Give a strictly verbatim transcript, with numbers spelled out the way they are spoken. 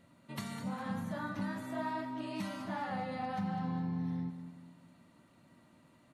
Masa-masa kita ya